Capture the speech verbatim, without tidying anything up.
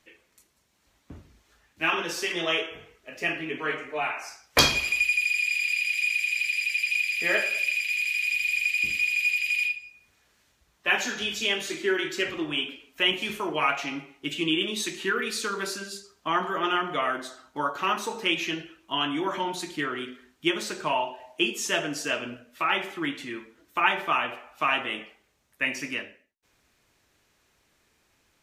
Now I'm going to simulate attempting to break the glass. Hear it? That's your D T M security tip of the week. Thank you for watching. If you need any security services, armed or unarmed guards, or a consultation on your home security, give us a call, eight seven seven, five three two, five five five eight. Thanks again.